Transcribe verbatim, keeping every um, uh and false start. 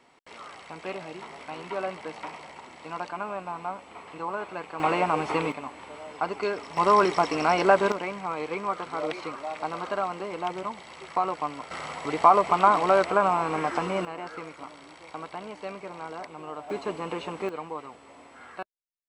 என் பேர் ஹரி, நான் இந்தியாவிலேருந்து பேசுகிறேன். என்னோட கனவு என்னன்னா, இந்த உலகத்தில் இருக்க மழையை நம்ம சேமிக்கணும். அதுக்கு மொதல் வழி பார்த்தீங்கன்னா, எல்லா பேரும் ரெயின் ரெயின் வாட்டர் ஹார்வெஸ்டிங் அந்த மெத்தடை வந்து எல்லா பேரும் ஃபாலோ பண்ணணும். இப்படி ஃபாலோ பண்ணால் உலகத்தில் நம்ம நம்ம தண்ணியை நிறையா சேமிக்கலாம். நம்ம தண்ணியை சேமிக்கிறதுனால நம்மளோட ஃப்யூச்சர் ஜென்ரேஷனுக்கு இது ரொம்ப உதவும்.